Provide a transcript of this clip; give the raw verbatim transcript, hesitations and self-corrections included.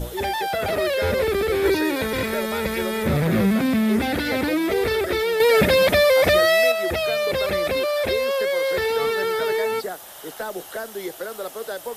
y el que está perjudicado es el Germán, que domina la pelota. Inicia con mucho hacia el medio buscando Otamendi. Este por sector de mitad de cancha está buscando y esperando la pelota de Pogba.